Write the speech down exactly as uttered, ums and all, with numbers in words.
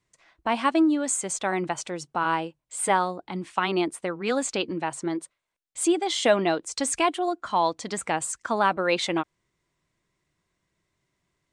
By having you assist our investors buy, sell, and finance their real estate investments, see the show notes to schedule a call to discuss collaboration.